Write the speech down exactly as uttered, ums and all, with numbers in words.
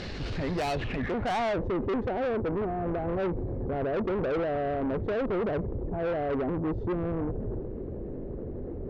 Hiện giờ thì chú Khá sư chú Sáu cũng đang nghi là để chuẩn bị là một số thủ tục hay là nhận việc